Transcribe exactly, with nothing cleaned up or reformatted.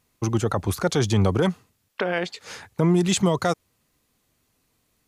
Żgucio Kapustka, cześć, dzień dobry. Cześć. No, mieliśmy okazję